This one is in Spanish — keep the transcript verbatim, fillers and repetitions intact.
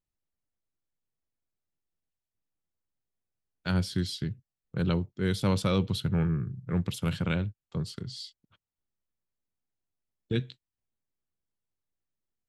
Ah, sí, sí. El au- está basado pues en un, en un personaje real. Entonces, de hecho,